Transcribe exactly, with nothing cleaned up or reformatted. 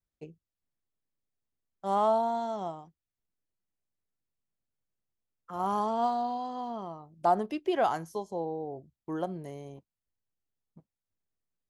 아, 아, 나는 삐삐를 안 써서 몰랐네.